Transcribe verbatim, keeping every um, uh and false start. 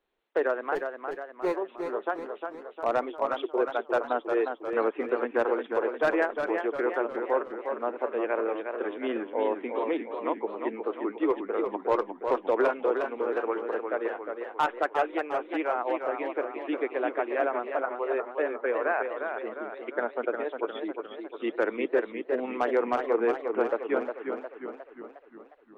Pero además, pero además, pero además todos los, los años, los años, ahora mismo ahora se puede plantar más de novecientos veinte árboles por hectárea, pues yo creo que a lo mejor no hace falta llegar a los tres mil o cinco mil, ¿no? Como tienen otros cultivos, pero a lo mejor pues doblando el número de árboles por hectárea, hasta que alguien nos diga o hasta que alguien certifique que la calidad de la manzana puede empeorar, si intensifican las plantaciones, pues si, si permite, permite un mayor marco de explotación